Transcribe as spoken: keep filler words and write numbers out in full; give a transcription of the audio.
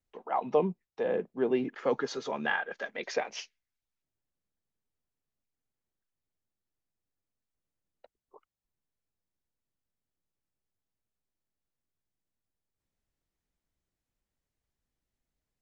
around them that really focuses on that, if that makes sense.